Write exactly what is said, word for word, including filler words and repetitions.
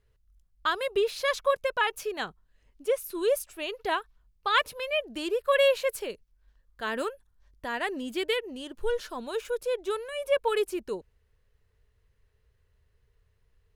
আমি বিশ্বাস করতে পারছি না যে সুইস ট্রেনটা পাঁচ মিনিট দেরি করে এসেছে, কারণ তারা নিজেদের নির্ভুল সময়সূচীর জন্যই যে পরিচিত।